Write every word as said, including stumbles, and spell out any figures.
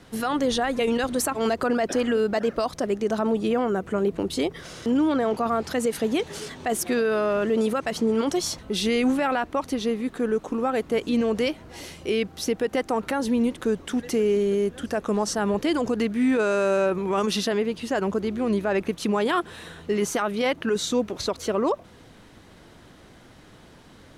vingt déjà, il y a une heure de ça, on a colmaté le bas des portes avec des draps mouillés en appelant les pompiers. Nous, on est encore un, très effrayés parce que euh, le niveau n'a pas fini de monter. J'ai ouvert la porte et j'ai vu que le couloir était inondé et c'est peut-être en quinze minutes que tout, est, tout a commencé à monter. Donc au début, euh, moi, j'ai jamais vécu ça, donc au début on y va avec les petits moyens, les serviettes, le seau pour sortir l'eau.